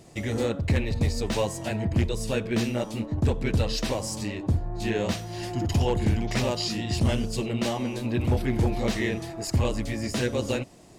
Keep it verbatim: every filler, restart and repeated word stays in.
Nie gehört, kenn ich nicht sowas. Ein Hybrid aus zwei Behinderten, doppelter Spasti. Yeah, du Trottel, du Klatschi. Ich mein, mit so nem Namen in den Mobbing-Bunker gehen ist quasi wie sich selber sein.